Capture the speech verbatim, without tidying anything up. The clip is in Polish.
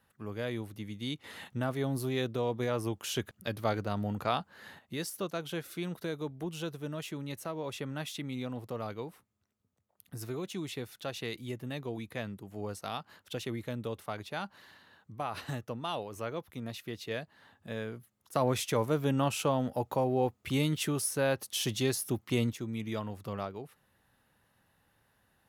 Blu-rayu, D V D, nawiązuje do obrazu Krzyk Edwarda Muncha. Jest to także film, którego budżet wynosił niecałe osiemnaście milionów dolarów. Zwrócił się w czasie jednego weekendu w U S A, w czasie weekendu otwarcia. Ba, to mało. Zarobki na świecie całościowe wynoszą około pięćset trzydzieści pięć milionów dolarów.